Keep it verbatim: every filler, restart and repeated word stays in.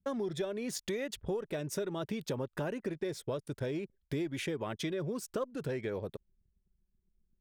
પૂનમ મુરજાની stage four કેન્સરમાંથી ચમત્કારિક રીતે સ્વસ્થ થઈ તે વિશે વાંચીને હું સ્તબ્ધ થઈ ગયો હતો.